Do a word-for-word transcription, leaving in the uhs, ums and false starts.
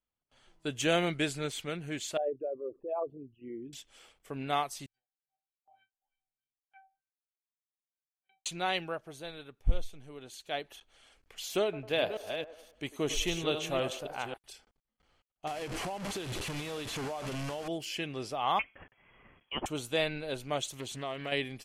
the German businessman who saved over a thousand Jews from Nazi. Each name represented a person who had escaped certain death because Schindler chose to act. Uh, it prompted Keneally to write the novel Schindler's Ark, which was then, as most of us know, made into